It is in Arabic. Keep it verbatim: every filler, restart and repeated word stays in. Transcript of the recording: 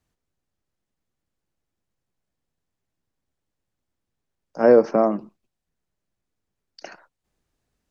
ايوه فعلا.